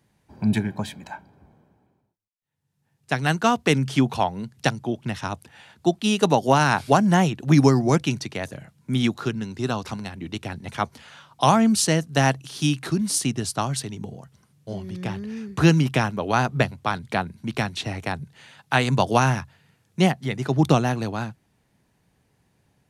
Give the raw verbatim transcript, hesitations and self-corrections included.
움직일 것입니다. จากนั้นก็เป็นคิวของจังกุ๊กนะครับกุ๊กกี้ก็บอกว่า one night we were working together มีอยู่คืนหนึ่งที่เราทำงานอยู่ด้วยกันนะครับ Arim said that he couldn't see the stars anymore โอ้มีการเพื่อนมีการบอกว่าแบ่งปันกันมีการแชร์กัน Arim บอกว่าเนี่ยอย่างที่เขาพูดตอนแรกเลยว่า